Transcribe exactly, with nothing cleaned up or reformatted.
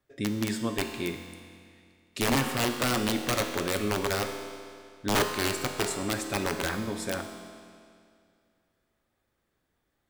ti mismo de que ¿qué me falta a mí para poder lograr lo que esta persona está logrando? O sea,